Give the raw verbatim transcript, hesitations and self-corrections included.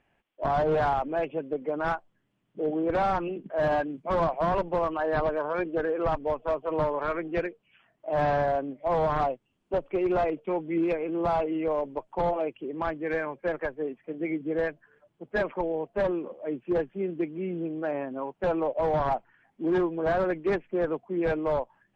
ayaa meesha deganaa ugu yaraan muxuu xoolo badan ayaa laga raran jiray ilaa Boosaaso loo raran jiray muxuu ahay dadka ilaa Ethiopia ilaa iyo Bakool ay ka imaan jireen hotelkaas ay iska degi jireen hotelka waa hotel ay siyaasiyiin degiin maahan hotel oo ah weli magaalada geeskeeda ku yaalo